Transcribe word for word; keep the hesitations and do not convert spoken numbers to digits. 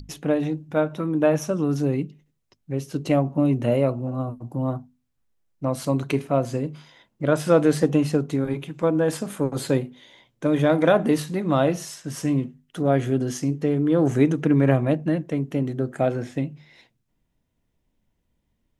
pra, gente- pra tu me dar essa luz aí. Ver se tu tem alguma ideia, alguma, alguma noção do que fazer. Graças a Deus você tem seu tio aí que pode dar essa força aí. Então já agradeço demais, assim, tua ajuda, assim, ter me ouvido primeiramente, né? Ter entendido o caso assim.